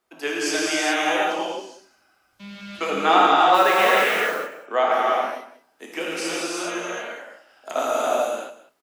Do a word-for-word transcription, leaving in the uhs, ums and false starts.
Deuce and the animal could not let it get here, right? It couldn't sit there. Uh,